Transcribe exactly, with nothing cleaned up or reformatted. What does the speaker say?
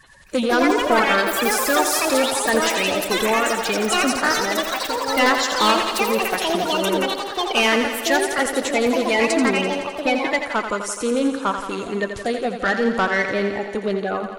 The young porter, who still stood sentry at the door of Jane's compartment, dashed off to the refreshment room, and, just as the train began to move, handed a cup of steaming coffee and a plate of bread and butter in at the window.